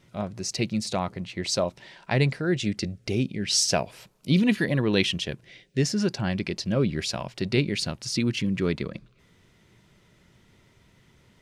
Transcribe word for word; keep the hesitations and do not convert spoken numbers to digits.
of this taking stock into yourself, I'd encourage you to date yourself. Even if you're in a relationship, this is a time to get to know yourself, to date yourself, to see what you enjoy doing.